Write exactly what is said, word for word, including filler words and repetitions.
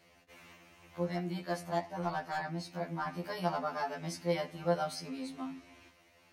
Podem dir que es tracta de la cara més pragmàtica i a la vegada més creativa del civisme.